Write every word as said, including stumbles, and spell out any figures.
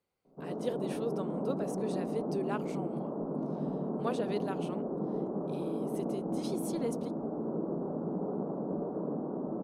à dire des choses dans mon dos parce que j'avais de l'argent, moi. Moi, j'avais de l'argent et c'était difficile à expliquer.